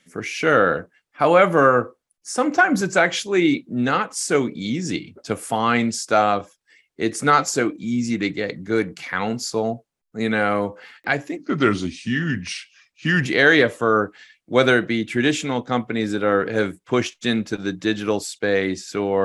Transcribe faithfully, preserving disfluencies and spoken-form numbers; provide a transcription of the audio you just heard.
For sure. However, sometimes it's actually not so easy to find stuff. It's not so easy to get good counsel. You know, I think that there's a huge, huge area for whether it be traditional companies that are have pushed into the digital space or